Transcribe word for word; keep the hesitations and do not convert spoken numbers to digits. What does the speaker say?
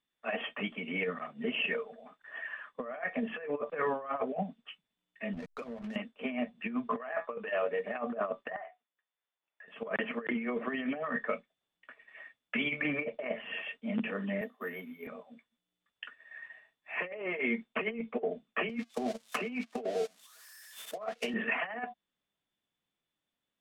I speak it here on this show, where I can say whatever I want, and the government can't do crap about it. How about that? That's why it's Radio Free America. P B S Internet Radio. Hey, people, people, people, what is happening?